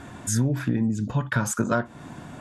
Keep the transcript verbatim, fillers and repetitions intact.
so viel in diesem Podcast gesagt.